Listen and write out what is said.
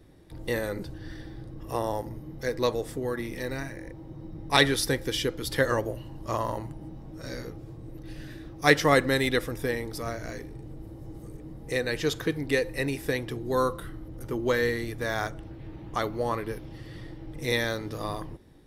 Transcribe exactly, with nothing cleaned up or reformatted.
and um, at level forty, and I I just think the ship is terrible. Um, uh, I tried many different things, I, I and I just couldn't get anything to work the way that I wanted it, and uh,